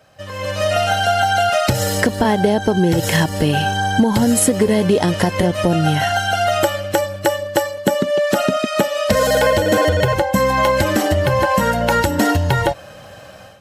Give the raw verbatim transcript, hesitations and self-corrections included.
Kepada pemilik H P, mohon segera diangkat teleponnya.